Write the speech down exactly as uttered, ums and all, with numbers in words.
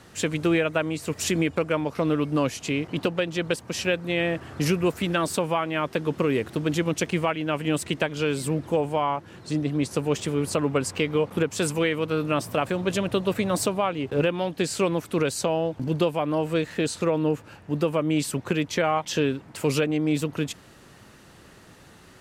Przewiduje Rada Ministrów przyjmie program ochrony ludności i to będzie bezpośrednie źródło finansowania tego projektu. Będziemy oczekiwali na wnioski także z Łukowa, z innych miejscowości województwa lubelskiego, które przez wojewodę do nas trafią. Będziemy to dofinansowali. Remonty schronów, które są, budowa nowych schronów, budowa miejsc ukrycia czy tworzenie miejsc ukrycia.